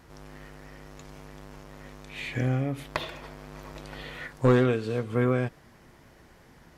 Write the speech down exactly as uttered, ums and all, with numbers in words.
Shaft. Oil is everywhere.